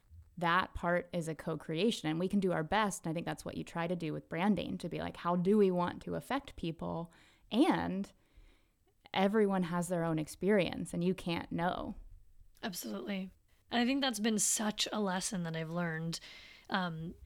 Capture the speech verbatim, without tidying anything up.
that part is a co-creation, and we can do our best. And I think that's what you try to do with branding, to be like, how do we want to affect people? And everyone has their own experience, and you can't know. Absolutely. And I think that's been such a lesson that I've learned. Um,